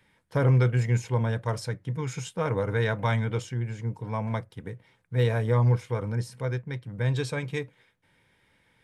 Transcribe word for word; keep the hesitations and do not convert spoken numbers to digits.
tarımda düzgün sulama yaparsak gibi hususlar var veya banyoda suyu düzgün kullanmak gibi veya yağmur sularından istifade etmek gibi. Bence sanki